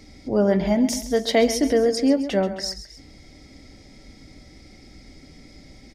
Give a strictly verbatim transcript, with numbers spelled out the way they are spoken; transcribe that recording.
will enhance the traceability of drugs